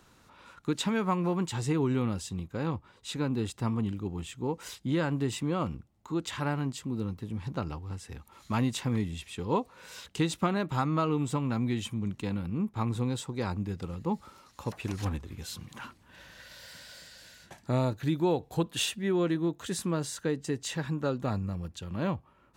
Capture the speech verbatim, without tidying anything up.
그 참여 방법은 자세히 올려놨으니까요. 시간 되실 때 한번 읽어보시고 이해 안 되시면 그거 잘하는 친구들한테 좀 해달라고 하세요. 많이 참여해 주십시오. 게시판에 반말 음성 남겨주신 분께는 방송에 소개 안 되더라도 커피를 보내드리겠습니다. 아, 그리고 곧 십이월이고 크리스마스가 이제 채 한 달도 안 남았잖아요.